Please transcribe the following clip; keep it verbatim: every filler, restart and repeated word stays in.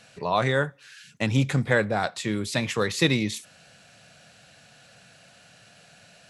law here. And he compared that to sanctuary cities